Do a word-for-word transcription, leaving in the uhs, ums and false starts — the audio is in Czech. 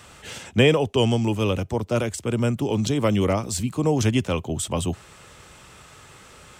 Nejen o tom mluvil reportér Experimentu Ondřej Vaňura s výkonnou ředitelkou svazu.